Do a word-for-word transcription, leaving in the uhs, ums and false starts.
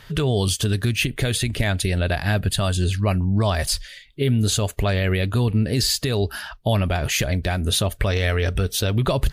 doors to the good ship coasting county and let our advertisers run riot in the soft play area. Gordon is still on about shutting down the soft play area, but uh, we've got a